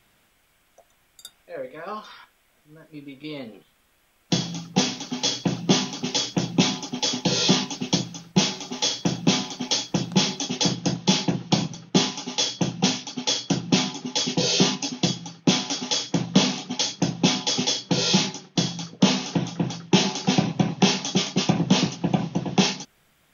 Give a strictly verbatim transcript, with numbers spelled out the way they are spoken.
There we go. Let me begin.